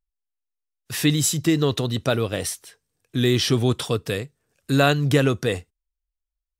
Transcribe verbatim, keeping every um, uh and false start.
Félicité n'entendit pas le reste. Les chevaux trottaient, l'âne galopait.